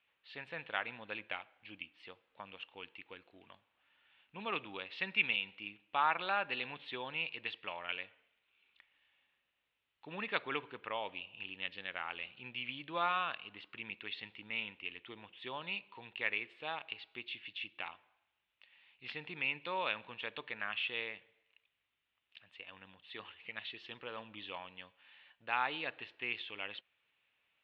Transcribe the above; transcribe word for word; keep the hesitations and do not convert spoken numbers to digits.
senza entrare in modalità giudizio quando ascolti qualcuno. Numero due. Sentimenti. Parla delle emozioni ed esplorale. Comunica quello che provi in linea generale, individua ed esprimi i tuoi sentimenti e le tue emozioni con chiarezza e specificità. Il sentimento è un concetto che nasce, anzi è un'emozione che nasce sempre da un bisogno. Dai a te stesso la responsabilità